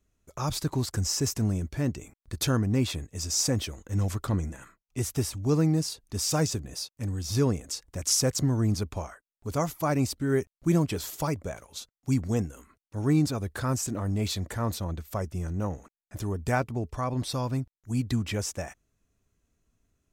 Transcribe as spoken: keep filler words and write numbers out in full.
Obstacles consistently impending, determination is essential in overcoming them. It's this willingness, decisiveness, and resilience that sets Marines apart. With our fighting spirit, we don't just fight battles, we win them. Marines are the constant our nation counts on to fight the unknown. And through adaptable problem solving, we do just that.